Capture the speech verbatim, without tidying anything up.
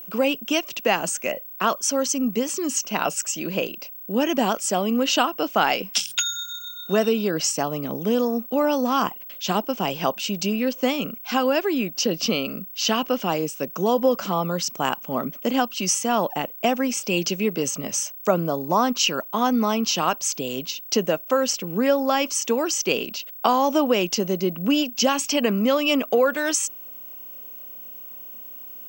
Great gift basket. Outsourcing business tasks you hate. What about selling with Shopify? Whether you're selling a little or a lot, Shopify helps you do your thing, however you cha-ching. Shopify is the global commerce platform that helps you sell at every stage of your business. From the launch your online shop stage to the first real-life store stage, all the way to the did we just hit a million orders